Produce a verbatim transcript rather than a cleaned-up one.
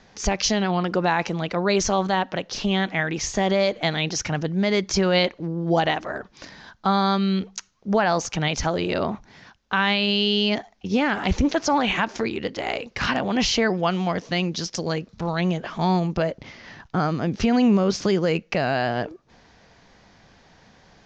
section. I want to go back and like erase all of that, but I can't. I already said it and I just kind of admitted to it. Whatever. Um, what else can I tell you? I, yeah, I think that's all I have for you today. God, I want to share one more thing just to like bring it home, but um, I'm feeling mostly like, uh,